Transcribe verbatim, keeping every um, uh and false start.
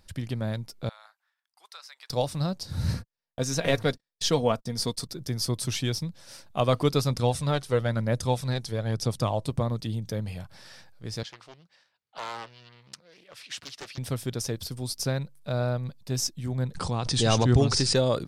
Spiel gemeint, äh, gut, dass er ihn getroffen hat. Also es ist eigentlich schon hart, den so, zu, den so zu schießen, aber gut, dass er ihn getroffen hat, weil wenn er nicht getroffen hätte, wäre er jetzt auf der Autobahn und die hinter ihm her. Habe ich sehr schön gefunden. Ähm, spricht auf jeden Fall für das Selbstbewusstsein ähm, des jungen kroatischen Stürmers. Ja, aber Punkt ist ja,